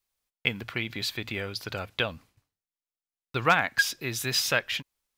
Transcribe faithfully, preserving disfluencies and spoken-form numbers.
in the previous videos that I've done. The racks is this section